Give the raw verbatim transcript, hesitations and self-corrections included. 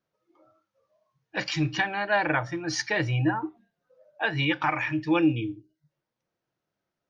Akken kan ara rreɣ timaskadin-a ad iyi-qerḥent wallen-iw.